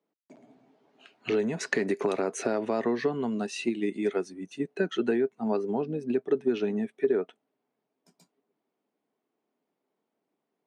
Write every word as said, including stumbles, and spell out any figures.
Женевская декларация о вооруженном насилии и развитии также дает нам возможность для продвижения вперед.